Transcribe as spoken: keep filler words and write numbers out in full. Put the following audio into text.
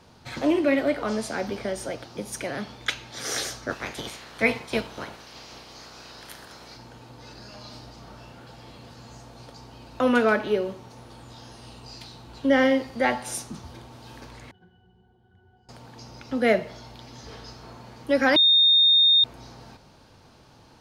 I'm gonna burn it like on the side because like it's gonna hurt my teeth. Three, two, one. Oh my god, ew. That that's okay. They're kind of